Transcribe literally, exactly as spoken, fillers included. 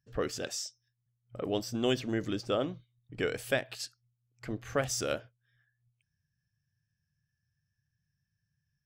process. Right, once the noise removal is done, we go Effect, Compressor,